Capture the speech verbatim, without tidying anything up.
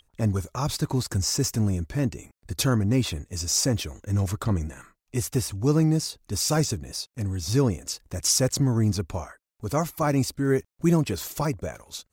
And with obstacles consistently impending, determination is essential in overcoming them. It's this willingness, decisiveness, and resilience that sets Marines apart. With our fighting spirit, we don't just fight battles,